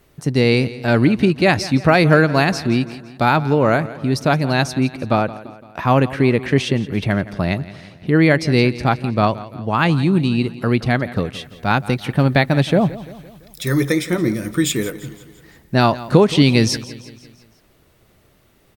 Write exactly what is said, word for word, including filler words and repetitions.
today a repeat guest. You probably heard him last week, Bob Laura. He was talking last week about how to create a Christian retirement plan. Here we are today talking about why you need a retirement coach. Bob, thanks for coming back on the show. Jeremy, thanks for having me. I appreciate it. Now, coaching is